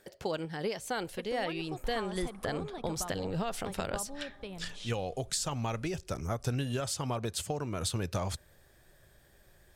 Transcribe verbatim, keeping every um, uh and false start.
på den här resan, för det är ju inte en liten omställning vi har framför oss. Ja, och samarbeten, att det nya samarbetsformer som vi inte har haft